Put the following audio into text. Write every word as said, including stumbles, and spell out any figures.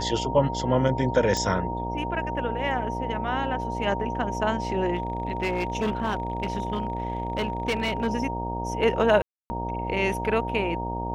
pareció suma- sumamente interesante. Sí, para que te lo leas, se llama La Sociedad del Cansancio de, de Chulhat. Eso es un, él tiene, no sé si, eh, o sea, es creo que